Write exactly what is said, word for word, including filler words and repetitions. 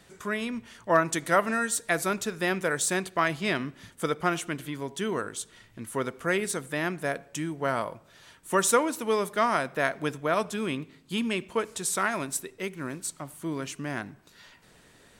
supreme, or unto governors, as unto them that are sent by him for the punishment of evildoers, and for the praise of them that do well. For so is the will of God, that with well-doing ye may put to silence the ignorance of foolish men.